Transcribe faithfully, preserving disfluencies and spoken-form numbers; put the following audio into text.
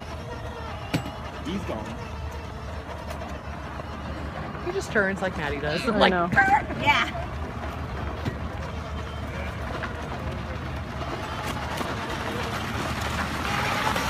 He's gone. He just turns like Maddie does. I like, know. Yeah.